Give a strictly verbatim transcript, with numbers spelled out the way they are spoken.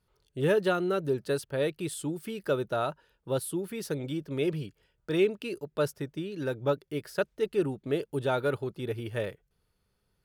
यह जानना दिलचस्प है कि सूफ़ी कविता, व सूफ़ी संगीत में भी, प्रेम की उपस्थिति लगभग एक सत्य के रूप में उजागर होती रही है.